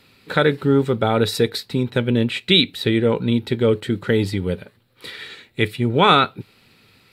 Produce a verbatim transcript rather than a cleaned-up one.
cut a groove about a sixteenth of an inch deep, so you don't need to go too crazy with it. If you want,